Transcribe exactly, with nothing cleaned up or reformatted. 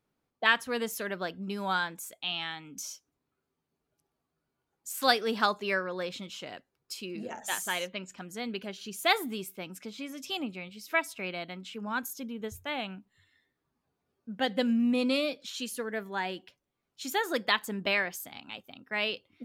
that's where this sort of like nuance and slightly healthier relationship to yes. that side of things comes in, because she says these things because she's a teenager and she's frustrated and she wants to do this thing. But the minute she sort of like, she says like, that's embarrassing, I think, right?